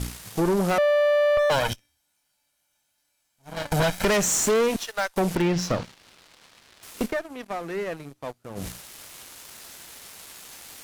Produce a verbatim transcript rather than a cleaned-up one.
por um raciocínio lógico, uma crescente na compreensão. E quero me valer, Aline Falcão,